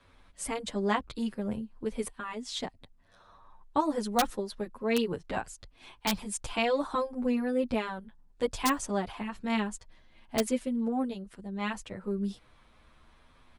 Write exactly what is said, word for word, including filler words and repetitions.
Sancho lapped eagerly, with his eyes shut. All his ruffles were gray with dust, and his tail hung wearily down, the tassel at half-mast, as if in mourning for the master whom he